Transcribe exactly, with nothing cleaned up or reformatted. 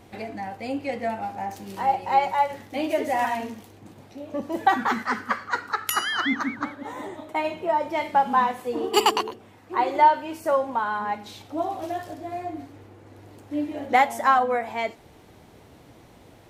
Get na. Thank you, John Makasi. I, I, I, Thank you, John. Thank you, John Papasi. I love you so much. That's our head.